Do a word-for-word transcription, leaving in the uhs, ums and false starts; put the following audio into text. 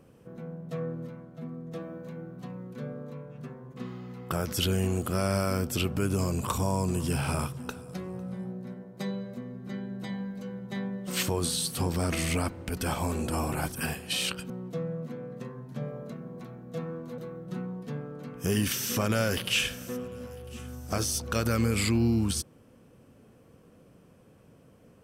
قدر این قدر بدان خانه حق، فزت و رب به دهان دارد عشق. ای فلک از قدم روز